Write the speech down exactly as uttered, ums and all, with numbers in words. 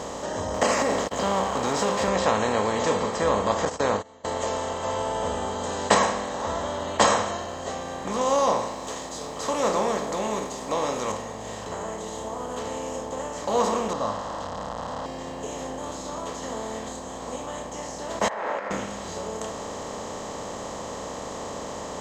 눈썹 피무시 안 했냐고. 이제 못해요. 막 했어요. 이거 소리가 너무 너무 마음에 안 들어. 어 소름 돋아.